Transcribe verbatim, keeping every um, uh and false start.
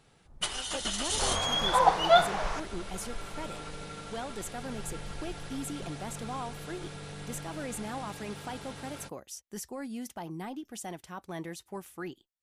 But what about checking something as important as your credit? Well, Discover makes it quick, easy, and best of all, free. Discover is now offering FICO credit scores, the score used by ninety percent of top lenders, for free.